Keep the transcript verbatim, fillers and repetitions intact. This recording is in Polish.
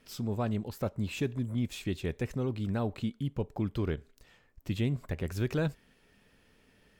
Podsumowaniem ostatnich siedmiu dni w świecie technologii, nauki i popkultury. Tydzień, tak jak zwykle.